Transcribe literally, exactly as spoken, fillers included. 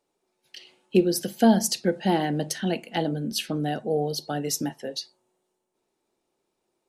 He was the first to prepare metallic elements from their ores by this method.